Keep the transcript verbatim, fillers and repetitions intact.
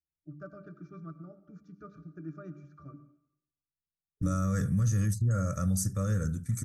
ou t'attends quelque chose maintenant, t'ouvres TikTok sur ton téléphone et tu scrolles. Bah ouais, moi j'ai réussi à, à m'en séparer là. Depuis que